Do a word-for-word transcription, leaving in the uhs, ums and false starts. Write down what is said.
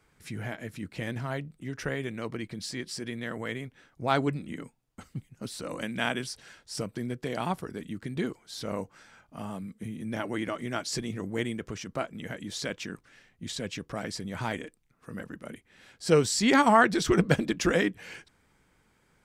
If you ha if you can hide your trade and nobody can see it sitting there waiting, why wouldn't you? you know, so and that is something that they offer that you can do. So um, in that way, you don't you're not sitting here waiting to push a button. You ha you set your you set your price and you hide it from everybody. So see how hard this would have been to trade.